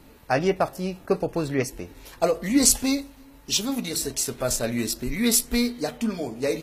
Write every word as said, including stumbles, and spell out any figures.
Ali est parti, que propose l'U S P? Alors, l'U S P, je vais vous dire ce qui se passe à l'U S P. L'U S P, il y a tout le monde. Il y a